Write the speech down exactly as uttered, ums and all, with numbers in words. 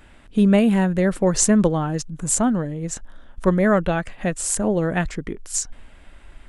He may have therefore symbolized the sun rays, for Merodach had solar attributes.